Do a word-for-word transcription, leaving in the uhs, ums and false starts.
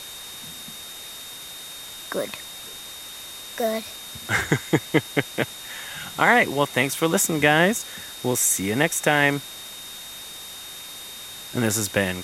Good. Good. All right. Well, thanks for listening, guys. We'll see you next time. And this has been